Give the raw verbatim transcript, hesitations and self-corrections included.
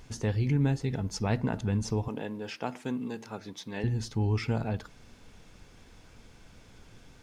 ist der regelmäßig am zweiten Adventswochenende stattfindende traditionell historische Alt